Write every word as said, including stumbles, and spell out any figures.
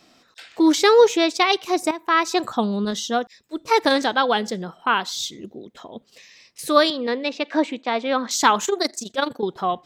古生物学家一开始在发现恐龙的时候，不太可能找到完整的化石骨头，所以呢，那些科学家就用少数的几根骨头